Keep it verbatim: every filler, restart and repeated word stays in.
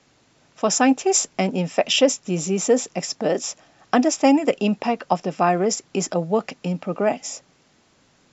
for scientists and infectious diseases experts understanding the impact of the virus is a work in progress